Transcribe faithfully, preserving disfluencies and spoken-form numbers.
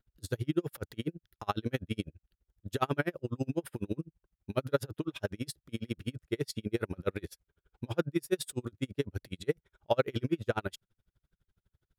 زہید و فطین عالمِ دین، جامعہ علوم و فنون، مدرسۃ الحدیث پیلی بھیت کے سینئر مدرس، محدث سورتی کے بھتیجے اور علمی جانشین